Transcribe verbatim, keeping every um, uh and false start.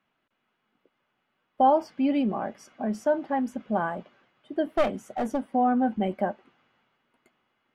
False beauty marks are sometimes applied to the face as a form of makeup.